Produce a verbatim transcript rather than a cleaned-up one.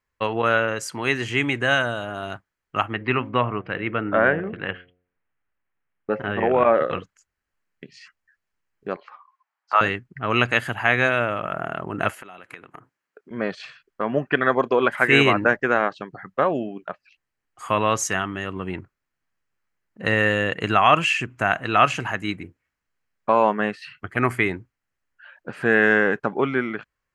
هو اسمه إيه ده جيمي ده راح مدّي له في ضهره تقريبًا في أيوه. الآخر. بس أيوه، أيوه فهو افتكرت. ماشي، يالّا. طيب هاقول لك آخر حاجة ونقفّل على كده بقى. ماشي، فممكن أنا برضه أقول لك حاجة بعدها فين؟ كده عشان باحبها ونقفّل. خلاص يا عم يالّا بينا. آآ العرش بتاع العرش الحديدي آه ماشي. مكانه فين؟ في طَب قُل لي الاخ